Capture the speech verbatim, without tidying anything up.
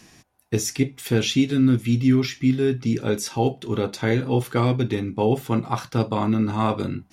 Es gibt verschiedene Videospiele, die als Haupt- oder Teilaufgabe den Bau von Achterbahnen haben.